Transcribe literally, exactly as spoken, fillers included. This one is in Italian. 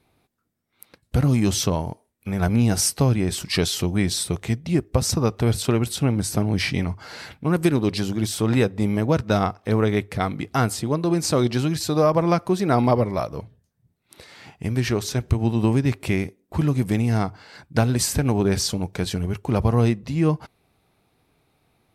Però io so, nella mia storia è successo questo, che Dio è passato attraverso le persone che mi stanno vicino. Non è venuto Gesù Cristo lì a dirmi guarda è ora che cambi, anzi quando pensavo che Gesù Cristo doveva parlare così non mi ha parlato, e invece ho sempre potuto vedere che quello che veniva dall'esterno poteva essere un'occasione, per cui la parola di Dio